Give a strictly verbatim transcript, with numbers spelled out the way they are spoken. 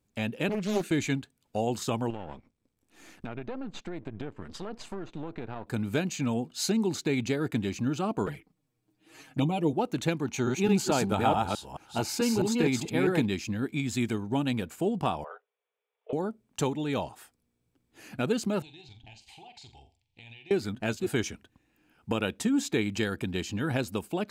and energy efficient all summer long. Now, to demonstrate the difference, let's first look at how conventional single-stage air conditioners operate. No matter what the temperature inside the house, a single-stage air conditioner is either running at full power or totally off. Now, this method isn't as flexible and it isn't as efficient, but a two-stage air conditioner has the flexibility